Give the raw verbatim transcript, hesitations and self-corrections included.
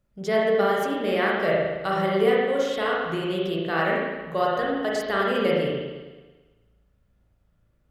जल्दबाजी में आकर अहल्या को शाप देने के कारण गौतम पछताने लगे।